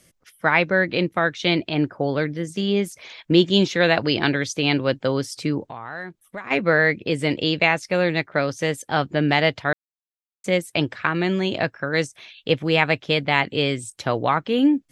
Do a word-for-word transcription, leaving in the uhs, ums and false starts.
Freiberg infarction and Kohler disease, making sure that we understand what those two are. Freiberg is an avascular necrosis of the metatarsus and commonly occurs if we have a kid that is toe walking.